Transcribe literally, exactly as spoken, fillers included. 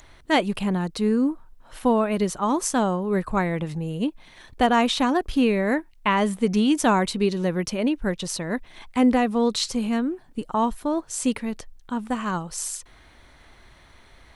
that you cannot do, for it is also required of me that I shall appear as the deeds are to be delivered to any purchaser, and divulge to him the awful secret of the house.